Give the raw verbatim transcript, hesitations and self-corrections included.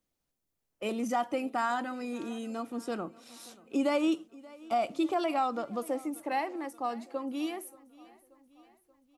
Eles já tentaram e, e não funcionou. E daí, o é, que, que é legal? Você se inscreve na escola de cão-guias